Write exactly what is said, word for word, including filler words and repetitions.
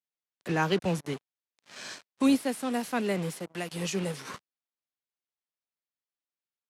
La réponse D. Oui, ça sent la fin de l'année, cette blague, je l'avoue.